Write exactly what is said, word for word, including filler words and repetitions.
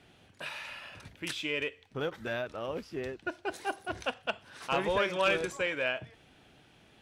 Appreciate it. Flip that. Oh shit. I've always wanted to say that.